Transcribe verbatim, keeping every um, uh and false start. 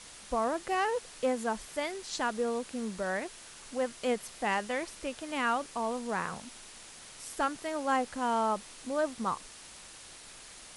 Borogoth is a thin, shabby-looking bird with its feathers sticking out all around, something like a live moth.